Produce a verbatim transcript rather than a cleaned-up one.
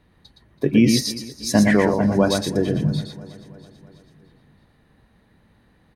The East, Central, and West Divisions.